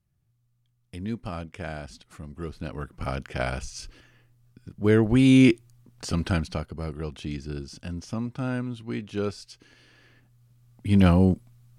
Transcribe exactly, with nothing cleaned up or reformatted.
a new podcast from Growth Network Podcasts, where we sometimes talk about grilled cheeses and sometimes we just, you know,